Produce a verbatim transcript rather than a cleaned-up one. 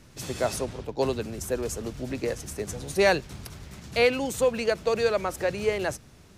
En este caso, protocolos del Ministerio de Salud Pública y Asistencia Social. El uso obligatorio de la mascarilla en las